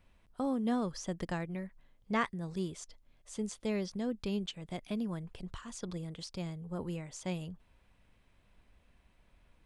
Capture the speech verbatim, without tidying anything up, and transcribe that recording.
"Oh, no," said the gardener, "not in the least, since there is no danger that anyone can possibly understand what we are saying."